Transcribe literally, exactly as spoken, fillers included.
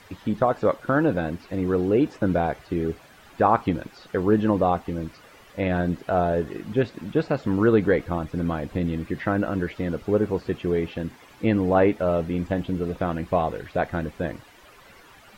he talks about current events and he relates them back to documents, original documents, and uh, just just has some really great content, in my opinion, if you're trying to understand the political situation in light of the intentions of the Founding Fathers, that kind of thing.